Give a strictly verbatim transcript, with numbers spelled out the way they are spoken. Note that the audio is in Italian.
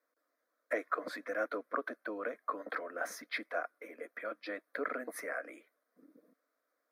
È considerato protettore contro la siccità e le piogge torrenziali.